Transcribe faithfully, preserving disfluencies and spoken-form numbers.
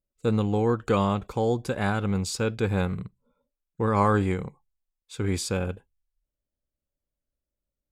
Then the Lord God called to Adam and said to him, "Where are you?" So he said,